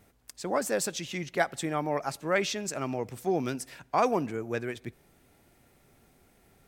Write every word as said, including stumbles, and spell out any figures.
So why is there such a huge gap between our moral aspirations and our moral performance? I wonder whether it's because